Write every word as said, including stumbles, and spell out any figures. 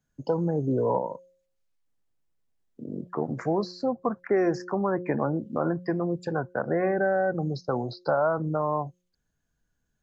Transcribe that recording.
medio confuso porque es como de que no, no le entiendo mucho la carrera, no me está gustando.